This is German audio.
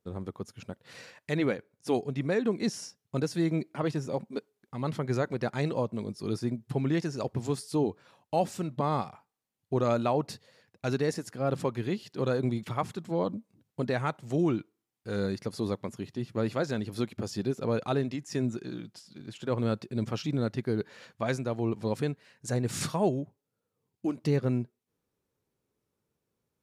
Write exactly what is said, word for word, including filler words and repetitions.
Dann haben wir kurz geschnackt. Anyway, so, und die Meldung ist, und deswegen habe ich das auch mit, am Anfang gesagt mit der Einordnung und so, deswegen formuliere ich das jetzt auch bewusst so, offenbar oder laut, also der ist jetzt gerade vor Gericht oder irgendwie verhaftet worden und der hat wohl, äh, ich glaube, so sagt man es richtig, weil ich weiß ja nicht, ob es wirklich passiert ist, aber alle Indizien, äh, steht auch in, in einem verschiedenen Artikel, weisen da wohl darauf hin, seine Frau und deren